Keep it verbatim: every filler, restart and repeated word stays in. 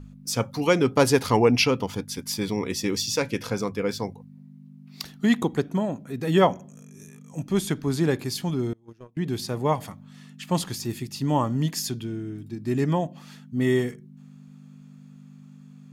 ça pourrait ne pas être un one-shot, en fait, cette saison. Et c'est aussi ça qui est très intéressant, quoi. Oui, complètement. Et d'ailleurs, on peut se poser la question de, aujourd'hui de savoir... Enfin, je pense que c'est effectivement un mix de, de, d'éléments, mais